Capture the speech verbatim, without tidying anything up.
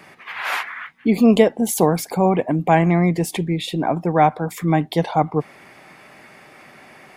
You can get the source code and binary distribution of the wrapper from my GitHub repo.